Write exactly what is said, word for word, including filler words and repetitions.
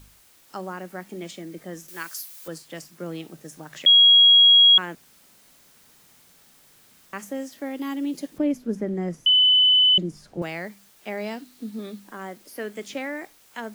a lot of recognition because Knox was just brilliant with his lecture. Uh, classes for anatomy took place was in this square area. Mm-hmm. uh, so the chair of